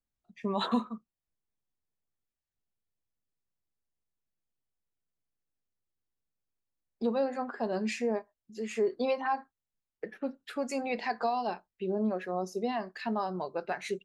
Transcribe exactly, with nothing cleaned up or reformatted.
是吗？有没有一种可能是，就是因为它出出镜率太高了，比如你有时候随便看到某个短视频，